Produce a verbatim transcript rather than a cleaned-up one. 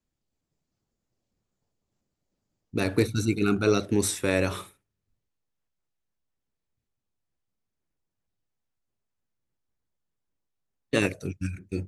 Beh, questa sì che è una bella atmosfera. Certo, certo.